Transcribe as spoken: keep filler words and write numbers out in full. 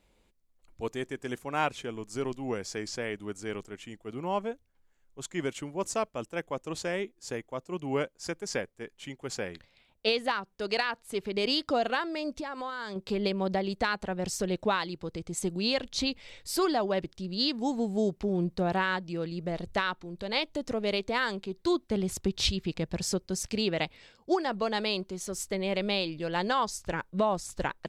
Potete telefonarci allo zero due sei sei due zero tre cinque due nove o scriverci un WhatsApp al tre quattro sei sei quattro due sette sette cinque sei. Esatto, grazie Federico. Rammentiamo anche le modalità attraverso le quali potete seguirci sulla web tv w w w punto radio libertà punto net. Troverete anche tutte le specifiche per sottoscrivere un abbonamento e sostenere meglio la nostra, vostra